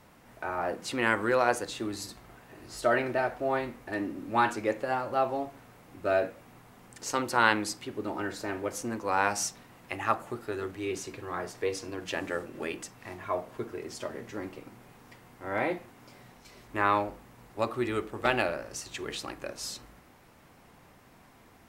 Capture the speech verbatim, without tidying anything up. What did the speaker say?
Uh, I mean, I realized that she was starting at that point and wanted to get to that level, but sometimes people don't understand what's in the glass and how quickly their B A C can rise based on their gender, weight, and how quickly they started drinking. All right? Now, what can we do to prevent a situation like this?